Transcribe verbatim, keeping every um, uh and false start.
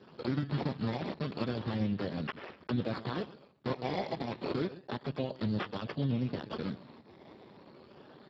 Elizabeth Moss and other high-end brands. On the best side, we're all about safe, ethical, and responsible manufacturing.